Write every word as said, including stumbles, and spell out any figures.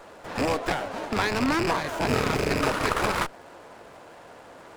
Mutter, meine Mama ist an Abend.